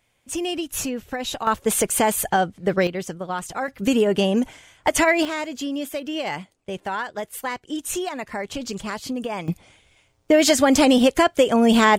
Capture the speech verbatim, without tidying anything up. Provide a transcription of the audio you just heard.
nineteen eighty-two, fresh off the success of the Raiders of the Lost Ark video game, Atari had a genius idea. They thought, let's slap E T on a cartridge and cash in again. There was just one tiny hiccup. They only had